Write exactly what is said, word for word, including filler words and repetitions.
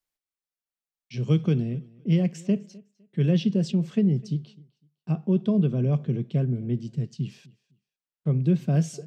Je reconnais et accepte que l'agitation frénétique a autant de valeur que le calme méditatif. Comme deux faces